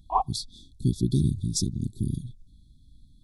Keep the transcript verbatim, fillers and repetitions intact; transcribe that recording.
Just quit forgetting, he suddenly cried.